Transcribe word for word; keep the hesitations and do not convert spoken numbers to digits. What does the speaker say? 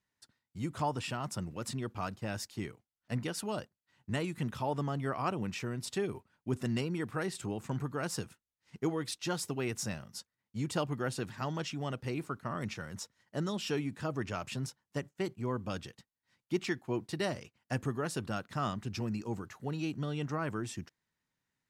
You call the shots on what's in your podcast queue. And guess what? Now you can call them on your auto insurance too with the Name Your Price tool from Progressive. It works just the way it sounds. You tell Progressive how much you want to pay for car insurance, and they'll show you coverage options that fit your budget. Get your quote today at progressive dot com to join the over twenty-eight million drivers who...